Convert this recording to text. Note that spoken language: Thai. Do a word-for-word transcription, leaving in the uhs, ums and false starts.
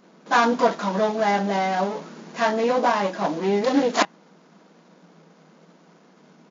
ตามกฎของโรงแรมแล้วทางนโยบายของเรื่องรี